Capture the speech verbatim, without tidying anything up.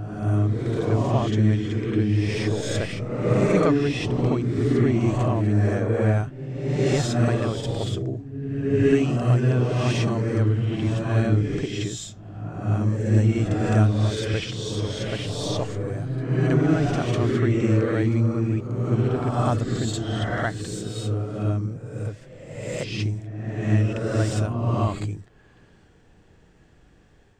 Um, because there are far too many to include in a short session. I think I've reached a point with three D carving there where, yes, I know it's possible. B, I know that I shan't be able to produce my own pictures. Um, they need to be done by special sort of special software. And we may touch on three D engraving when we when we look at other principles and practices of, um, of etching and laser marking.